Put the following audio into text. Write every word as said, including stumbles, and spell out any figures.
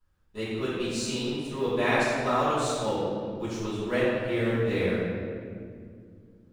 They could be seen through a vast cloud of smoke which was rent here and there.